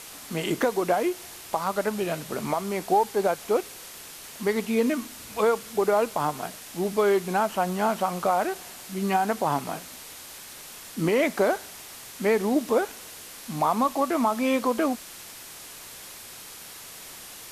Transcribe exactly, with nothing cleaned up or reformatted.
මේ එක ගොඩයි පහකට බෙදන්න පුළුවන්. මම මේ කෝප්පේ ගත්තොත් මේකේ තියෙන්නේ ඔය ගොඩවල් පහමයි. රූප වේදනා සංඥා සංකාර විඥාන පහමයි. මේක මේ රූප මම කොට මගේ කොට